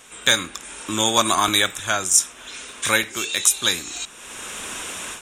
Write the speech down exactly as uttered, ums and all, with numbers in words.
tenth, no one on earth has tried to explain.